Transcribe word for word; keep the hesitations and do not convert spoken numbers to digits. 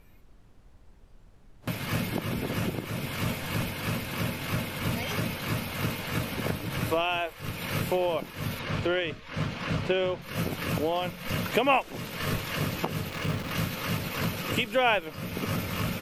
Five, four, three, two, one. Come on. Keep driving.